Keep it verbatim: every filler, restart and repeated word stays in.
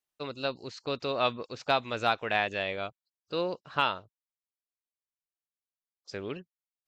तो मतलब उसको तो अब उसका अब मजाक उड़ाया जाएगा। तो हाँ, जरूर।